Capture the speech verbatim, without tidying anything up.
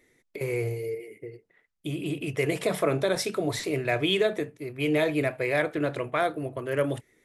eh, y, y- y tenés que afrontar así como si en la vida te, te viene alguien a pegarte una trompada como cuando éramos